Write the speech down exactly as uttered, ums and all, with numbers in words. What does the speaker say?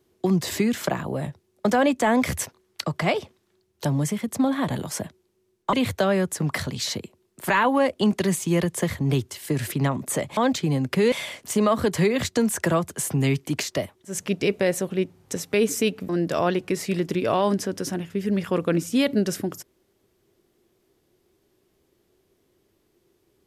und für Frauen. Und da habe ich gedacht, okay, da muss ich jetzt mal herhören. Aber ich da ja zum Klischee. Frauen interessieren sich nicht für Finanzen. Anscheinend gehört, sie machen höchstens gerade das Nötigste. Es gibt eben so ein bisschen das Basic und Anliegen Säule drei a und so. Das habe ich wie für mich organisiert und das funktioniert.